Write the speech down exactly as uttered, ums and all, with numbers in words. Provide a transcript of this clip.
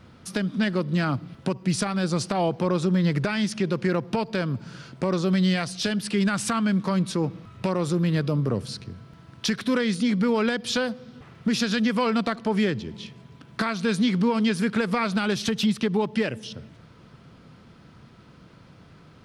Następnego dnia podpisane zostało porozumienie gdańskie, dopiero potem porozumienie jastrzębskie i na samym końcu porozumienie dąbrowskie. Czy któreś z nich było lepsze? Myślę, że nie wolno tak powiedzieć. Każde z nich było niezwykle ważne, ale szczecińskie było pierwsze.